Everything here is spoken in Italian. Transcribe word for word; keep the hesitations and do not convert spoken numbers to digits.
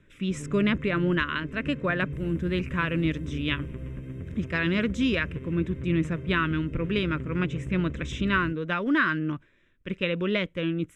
fisco ne apriamo un'altra, che è quella appunto del caro energia. Il caro energia, che come tutti noi sappiamo è un problema che ormai ci stiamo trascinando da un anno, perché le bollette hanno